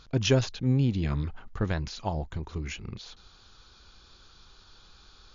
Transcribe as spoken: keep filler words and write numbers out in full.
A just medium prevents all conclusions.